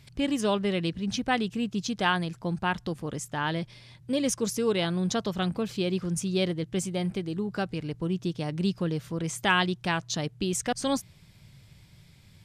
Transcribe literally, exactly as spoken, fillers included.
per risolvere le principali criticità nel comparto forestale. Nelle scorse ore ha annunciato Franco Alfieri, consigliere del presidente De Luca per le politiche agricole e forestali, caccia e pesca. Sono